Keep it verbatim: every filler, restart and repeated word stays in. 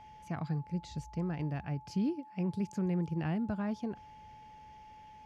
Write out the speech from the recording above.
Das ist ja auch ein kritisches Thema in der I T, eigentlich zunehmend in allen Bereichen.